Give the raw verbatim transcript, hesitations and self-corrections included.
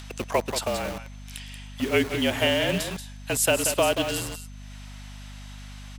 at the proper time. You open your hand and satisfy the